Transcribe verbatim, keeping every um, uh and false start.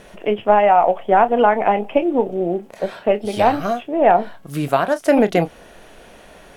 Ich war ja auch jahrelang ein Känguru. Es fällt mir ja? gar nicht schwer. Wie war das denn mit dem